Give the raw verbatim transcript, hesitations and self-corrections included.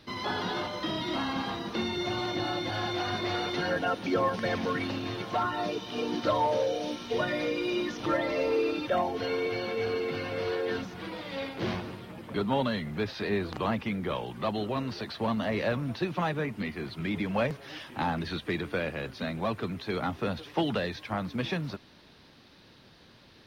Turn up your memory, Vikings always great oldies. Good morning, this is Viking Gold, double one six one A M, two fifty-eight metres, medium wave, and this is Peter Fairhead saying welcome to our first full day's transmissions.